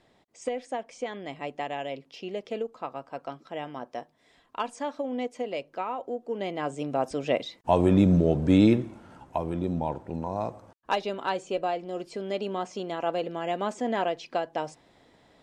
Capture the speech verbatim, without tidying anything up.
Սերժ Սարգսյանն է հայտարարել չի լքելու քաղաքական խրամատը։ Արցախը ունեցել է կա ու կունենա զինված ուժեր։ Ավելի մոբիլ, ավելի մարտունակ։ Այժմ այս եւ այլ նորությունների մասին առավել մանրամասն առաջիկա տասը